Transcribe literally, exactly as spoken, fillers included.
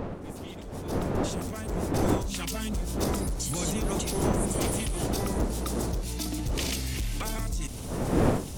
Champagne, body block, party.